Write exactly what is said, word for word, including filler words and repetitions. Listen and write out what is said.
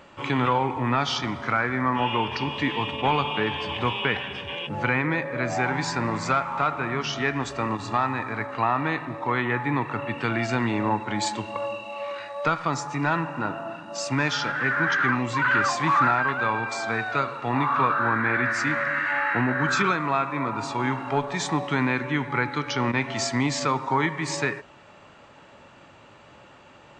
Rock'n'roll u našim krajevima mogao čuti od pola pet do pet. Vreme rezervisano za tada još jednostavno zvane reklame u koje jedino kapitalizam je imao pristupa. Ta fascinantna smeša etničke muzike svih naroda ovog sveta ponikla u Americi, omogućila je mladima da svoju potisnutu energiju pretoče u neki smisao koji bi se